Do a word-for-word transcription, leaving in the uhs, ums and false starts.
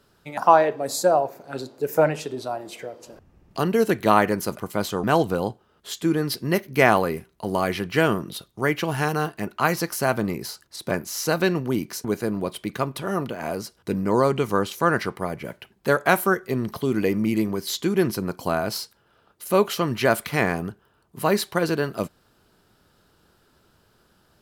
I hired myself as the furniture design instructor. Under the guidance of Professor Melville, students Nick Galley, Elijah Jones, Rachel Hanna, and Isaac Savanese spent seven weeks within what's become termed as the Neurodiverse Furniture Project. Their effort included a meeting with students in the class, folks from Jeff Can, Vice President of